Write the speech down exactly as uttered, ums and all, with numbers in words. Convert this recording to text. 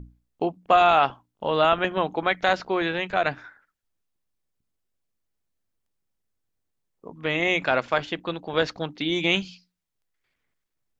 Opa! Olá, meu irmão. Como é que tá as coisas, hein, cara? Tô bem, cara. Faz tempo que eu não converso contigo, hein?